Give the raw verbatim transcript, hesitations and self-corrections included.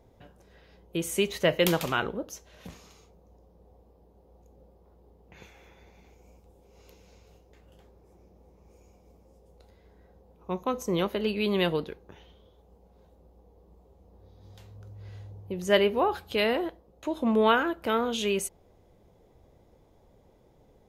Et c'est tout à fait normal. Oups. On continue, on fait l'aiguille numéro deux. Et vous allez voir que, pour moi, quand j'ai...